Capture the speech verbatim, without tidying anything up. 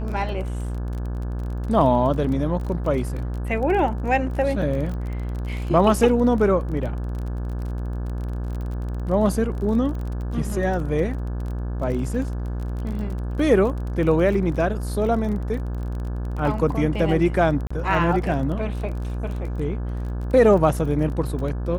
animales. No, terminemos con países. ¿Seguro? Bueno, está bien. Sí. Vamos a hacer uno, pero mira. Vamos a hacer uno que uh-huh. sea de países, uh-huh. pero te lo voy a limitar solamente al continente, continente americano. Ah, americano. Okay. Perfecto, perfecto. Sí. Pero vas a tener, por supuesto,